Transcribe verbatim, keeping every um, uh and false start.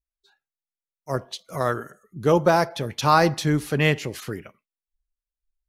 are, are go back to, are tied to financial freedom.